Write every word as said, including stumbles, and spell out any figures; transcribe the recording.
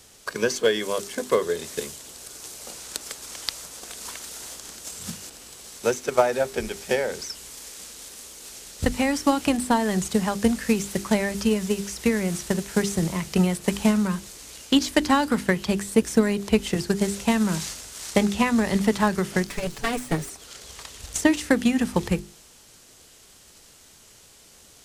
And this way you won't trip over anything. Let's divide up into pairs. The pairs walk in silence to help increase the clarity of the experience for the person acting as the camera. Each photographer takes six or eight pictures with his camera. Then camera and photographer trade places. Search for beautiful pictures.